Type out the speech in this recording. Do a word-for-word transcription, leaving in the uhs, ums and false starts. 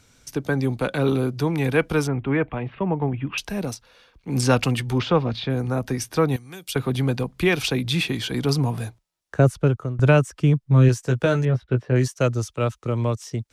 Stypendium kropka pe el dumnie reprezentuje. Państwo mogą już teraz zacząć buszować na tej stronie. My przechodzimy do pierwszej dzisiejszej rozmowy. Kacper Kondracki, moje stypendium, specjalista do spraw promocji